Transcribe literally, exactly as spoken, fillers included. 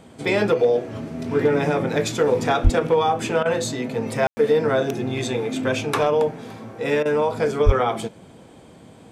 Expandable, we're going to have an external tap tempo option on it, so you can tap it in rather than using an expression pedal, and all kinds of other options.